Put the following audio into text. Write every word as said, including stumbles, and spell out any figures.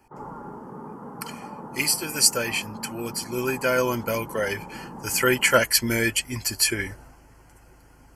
East of the station, towards Lilydale and Belgrave, the three tracks merge into two.